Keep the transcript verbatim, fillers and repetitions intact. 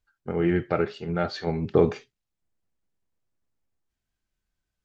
Me voy para el gimnasio, un toque.